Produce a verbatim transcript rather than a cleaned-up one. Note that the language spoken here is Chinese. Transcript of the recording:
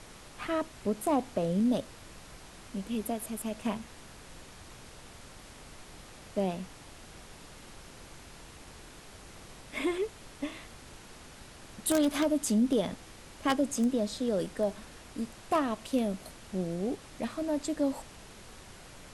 它不在北美，你可以再猜猜看。对，注意它的景点，它的景点是有一个一大片湖，然后呢，这个